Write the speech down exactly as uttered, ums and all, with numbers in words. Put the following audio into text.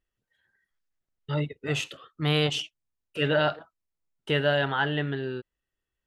طيب قشطة ماشي. كده كده يا معلم.